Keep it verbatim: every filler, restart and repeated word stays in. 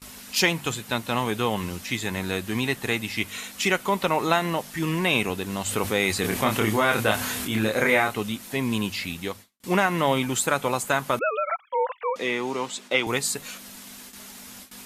centosettantanove donne uccise nel duemilatredici ci raccontano l'anno più nero del nostro paese per quanto riguarda il reato di femminicidio. Un anno illustrato alla stampa da Eures